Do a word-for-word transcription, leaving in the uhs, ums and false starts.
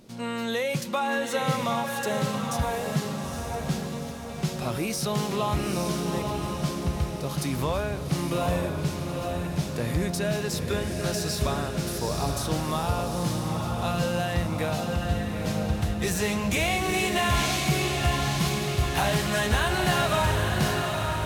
Legt Balsam auf den Teil, Paris und London nicken, doch die Wolken bleiben. Der Hüter des Bündnisses warnt vor atomaren Alleingang. Wir singen gegen die Nacht, halten einander wach.